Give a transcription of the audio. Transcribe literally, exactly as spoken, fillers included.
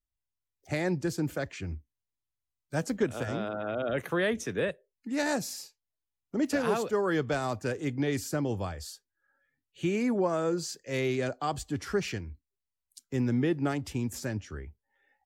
Hand disinfection. That's a good thing. Uh, created it. Yes. Let me tell you How- a story about uh, Ignaz Semmelweis. He was a, an obstetrician in the mid nineteenth century.